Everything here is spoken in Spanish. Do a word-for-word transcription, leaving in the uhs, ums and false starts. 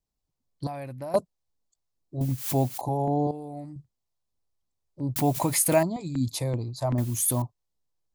La verdad, un poco, un poco extraña y chévere, o sea, me gustó.